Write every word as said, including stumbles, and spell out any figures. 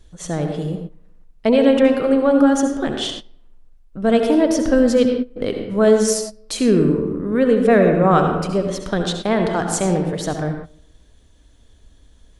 sighed he, and yet I drank only one glass of punch. But I cannot suppose it, it was, too, really very wrong to give us punch and hot salmon for supper.